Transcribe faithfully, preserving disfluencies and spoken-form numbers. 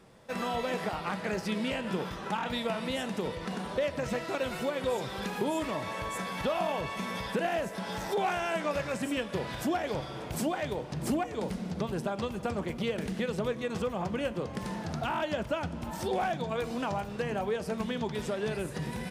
No oveja, a crecimiento, a avivamiento. Este sector en fuego. Uno, dos, tres. Fuego de crecimiento. Fuego, fuego, fuego. ¿Dónde están? ¿Dónde están los que quieren? Quiero saber quiénes son los hambrientos. Ah, ya están. Fuego. A ver, una bandera. Voy a hacer lo mismo que hizo ayer